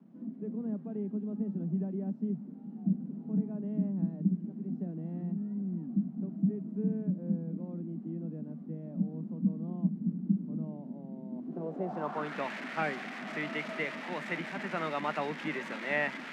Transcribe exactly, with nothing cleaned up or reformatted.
でこのやっぱり小島選手の左足、これがね、的確でしたよね。直接ゴールにっていうのではなくて、大外のこの畑尾選手のポイント、はい、ついてきてここを競り勝てたのがまた大きいですよね。